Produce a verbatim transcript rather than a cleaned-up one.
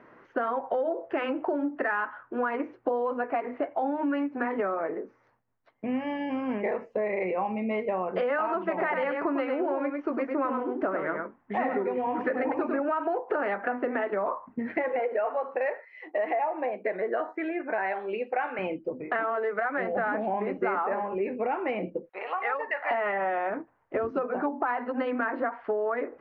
ou quer encontrar uma esposa, querem ser homens melhores. Hum, eu sei, homem melhor. Eu tá não bom. ficaria com nenhum homem que subisse uma montanha. É, Juro, um homem você tem que subir uma montanha para ser melhor. É melhor você, é, realmente, é melhor se livrar, é um livramento. Viu? É um livramento, um, eu acho um homem bizarro. Desse é um livramento. Pelo amor de Deus. É, eu soube que o pai do Neymar já foi.